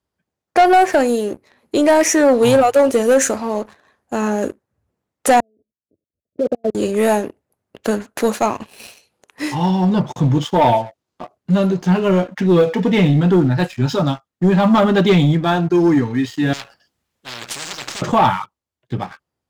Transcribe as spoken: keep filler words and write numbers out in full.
刚刚上映，应该是五一劳动节的时候，呃，在各大影院的播放。哦，那很不错哦。那那他个这个这部电影里面都有哪些角色呢？因为他漫威的电影一般都有一些呃角色的客串啊，对吧？